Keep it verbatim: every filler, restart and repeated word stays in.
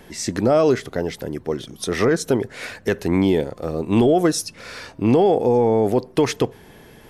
сигналы, что, конечно, они пользуются жестами. Это не новость. Но вот то, что